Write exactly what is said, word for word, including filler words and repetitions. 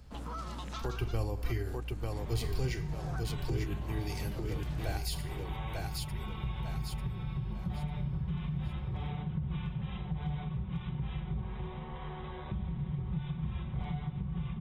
Portobello Pier. Portobello was a pleasure. Was a pleasure near the end of Bath Street. Bath Street. Bath Street. Bath Street.